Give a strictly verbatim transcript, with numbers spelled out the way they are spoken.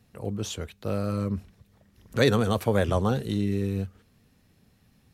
og besøkte, jeg var innom en av favelaene i